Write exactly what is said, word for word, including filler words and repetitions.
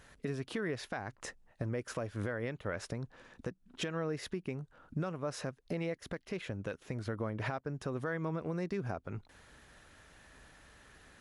It is a curious fact, and makes life very interesting, that generally speaking, none of us have any expectation that things are going to happen till the very moment when they do happen.